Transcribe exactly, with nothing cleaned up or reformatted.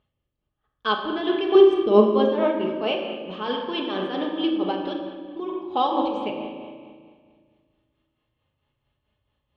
আপোনালোকে মই ষ্টক বজাৰৰ বিষয়ে ভালকৈ নাজানো বুলি ভবাটোত মোৰ খং উঠিছে।